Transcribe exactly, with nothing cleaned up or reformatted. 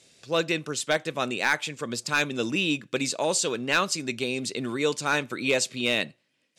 plugged-in perspective on the action from his time in the league, but he's also announcing the games in real time for E S P N.